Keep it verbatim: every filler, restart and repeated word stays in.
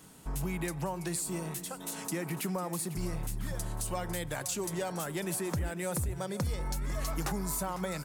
We the run this year. Yeah, you chuma was a beer. Swag net that show be a man. You say be on your say, mommy beer. You couldn't saw man.